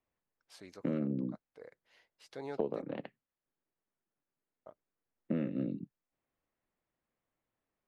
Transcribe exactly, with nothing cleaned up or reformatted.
水族館とかって、人によって、そうだね。うんうん。